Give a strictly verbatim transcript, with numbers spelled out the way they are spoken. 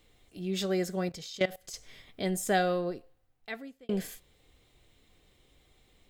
usually is going to shift. And so everything